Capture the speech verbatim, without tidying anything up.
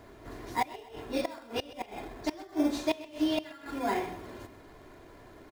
अरे ये तो अंग्रेज है, चलो पूछते हैं कि ये नाम क्यों है।